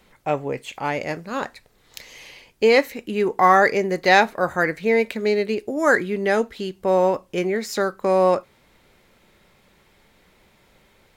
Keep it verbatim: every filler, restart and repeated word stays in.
of which I am not. If you are in the deaf or hard of hearing community, or you know people in your circle